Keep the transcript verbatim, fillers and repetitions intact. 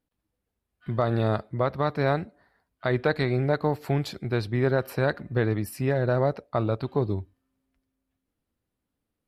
Baina, bat-batean, aitak egindako funts desbideratzeak bere bizia erabat aldatuko du.